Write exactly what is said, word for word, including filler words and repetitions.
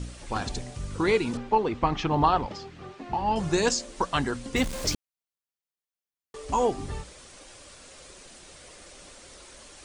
plastic, creating fully functional models. All this for under fifteen. Oh!